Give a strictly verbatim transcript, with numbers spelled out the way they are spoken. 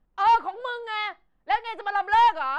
เออของมึงไงแล้วไงจะมาลำเลิกเหรอ